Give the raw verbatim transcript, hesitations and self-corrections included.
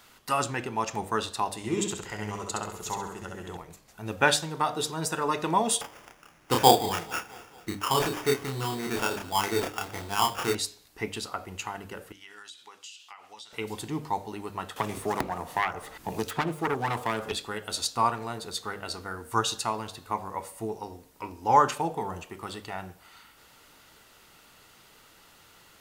does make it much more versatile to use depending on the type of photography that you're doing. And the best thing about this lens that I like the most? The focal length. Because it's fifteen millimeters at its widest, I can now take pictures I've been trying to get for years, which I wasn't able to do properly with my twenty-four to one oh five. But with twenty-four to one oh five, it's great as a starting lens. It's great as a very versatile lens to cover a full, a, a large focal range, because it can